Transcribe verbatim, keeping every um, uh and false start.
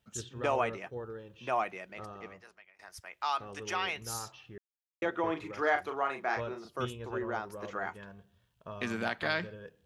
Just no idea. Quarter inch. No idea. It makes uh, it doesn't make any sense to me. Um, the Giants. They're going to draft a running back in the first three rounds of the draft. Again, uh, Is it that guy?